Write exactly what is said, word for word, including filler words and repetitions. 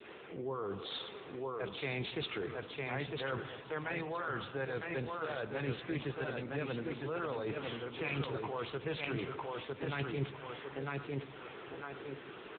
words, words have changed history. Have changed right? history. There, there are many words that have many been said, many speeches that have been given, and have literally changed the course of history. The course of history. In nineteen, in nineteen, in nineteen